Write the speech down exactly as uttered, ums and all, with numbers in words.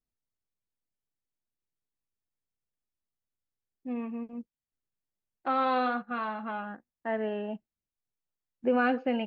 हम्म हम्म। आ, हाँ हाँ। अरे, दिमाग से